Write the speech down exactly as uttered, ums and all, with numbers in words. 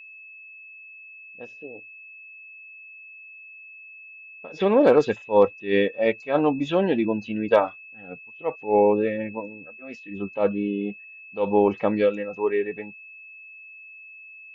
Eh sì. Ma secondo me la cosa è forte, è che hanno bisogno di continuità. Eh, purtroppo eh, con- abbiamo visto i risultati dopo il cambio di allenatore repentino.